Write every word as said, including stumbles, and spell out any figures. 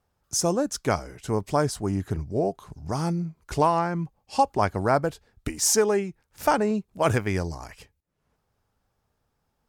So let's go to a place where you can walk, run, climb, hop like a rabbit, be silly, funny, whatever you like.